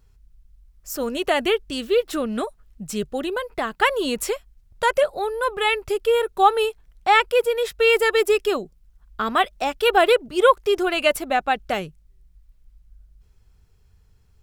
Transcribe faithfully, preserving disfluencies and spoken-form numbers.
Sony তাদের টিভির জন্য যে পরিমাণ টাকা নিয়েছে তাতে অন্য ব্র্যান্ড থেকে এর কমে একই জিনিস পেয়ে যাবে যে কেউ, আমার একেবারে বিরক্তি ধরে গেছে ব্যাপারটায়।